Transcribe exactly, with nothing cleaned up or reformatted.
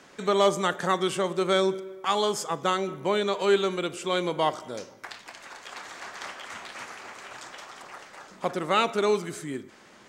Überlassen Kaddisch auf der Welt, alles a Dank Boine Eulem Reb Shlomo Bachner. Hat er weiter ausgeführt.